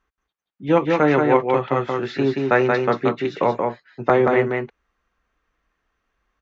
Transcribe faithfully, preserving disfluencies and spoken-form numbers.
Yorkshire Water has received fines for breaches of environment